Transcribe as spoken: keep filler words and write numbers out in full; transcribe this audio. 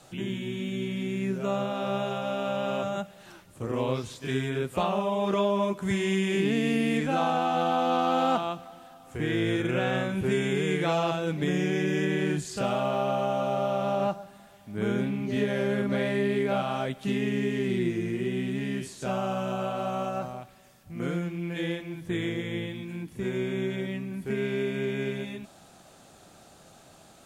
hlýða. Frostið, fár og kvíða, fyrr en þig að missa, mun ég mega kyssa, munnin þinn, þinn, þinn.